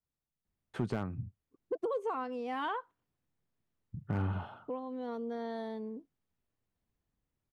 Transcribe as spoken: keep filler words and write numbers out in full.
두 장. 또 장이야? 아, 그러면은